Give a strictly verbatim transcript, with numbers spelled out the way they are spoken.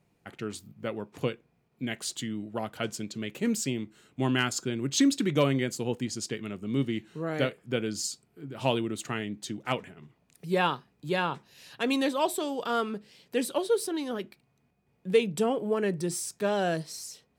actors that were put next to Rock Hudson to make him seem more masculine, which seems to be going against the whole thesis statement of the movie. Right. That, that is, Hollywood was trying to out him. Yeah, yeah. I mean, there's also um, there's also something like they don't want to discuss